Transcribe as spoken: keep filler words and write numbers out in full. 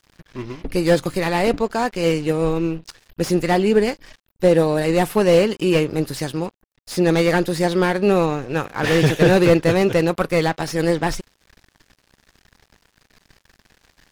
uh-huh. que yo escogiera la época, que yo me sintiera libre, pero la idea fue de él y me entusiasmó. Si no me llega a entusiasmar, no, no, habría dicho que no, evidentemente, ¿no? Porque la pasión es básica.